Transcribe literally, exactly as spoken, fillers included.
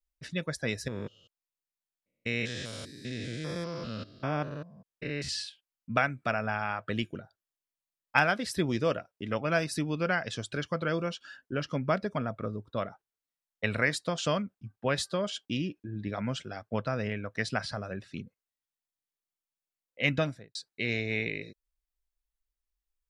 fine questa è se eh, es, van para la película a la distribuidora y luego la distribuidora esos tres cuatro euros los comparte con la productora. El resto son impuestos y, digamos, la cuota de lo que es la sala del cine. Entonces, eh,